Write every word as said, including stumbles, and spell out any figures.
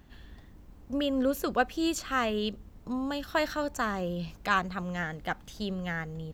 มินรู้สึกว่าพี่ชัยไม่ค่อยเข้าใจการทำงานกับทีมงานนี้